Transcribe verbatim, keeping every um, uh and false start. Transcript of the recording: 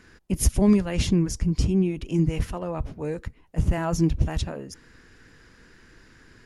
Its formulation was continued in their follow-up work, A Thousand Plateaus.